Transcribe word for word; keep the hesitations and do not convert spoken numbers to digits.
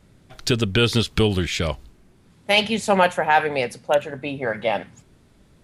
to the Business Builders Show. Thank you so much for having me. It's a pleasure to be here again.